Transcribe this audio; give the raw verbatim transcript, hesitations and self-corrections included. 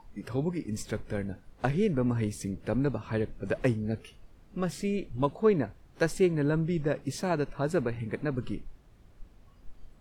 ꯊꯧꯕꯒꯤ ꯏꯟꯁꯇ꯭ꯔꯛꯇꯔꯅ ꯑꯍꯦꯟꯕ ꯃꯍꯩꯁꯤꯡ ꯇꯝꯅꯕ ꯍꯥꯏꯔꯛꯄꯗ ꯑꯩ ꯉꯛꯈꯤ꯫ ꯃꯁꯤ ꯃꯈꯣꯏꯅ ꯇꯁꯦꯡꯅ ꯂꯝꯕꯤꯗ ꯏꯁꯥꯗ ꯊꯥꯖꯕ ꯍꯦꯟꯒꯠꯅꯕꯒꯤ